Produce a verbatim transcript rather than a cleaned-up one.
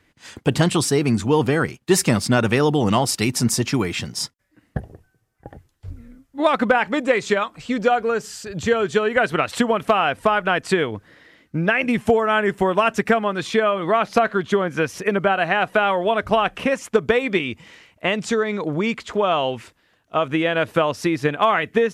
Potential savings will vary. Discounts not available in all states and situations. Welcome back. Midday Show. Hugh Douglas, Joe, Jill. You guys with us. two one five, five nine two, nine four nine four. Lots to come on the show. Ross Tucker joins us in about a half hour. one o'clock. Kiss the baby. Entering week twelve of the N F L season. All right, this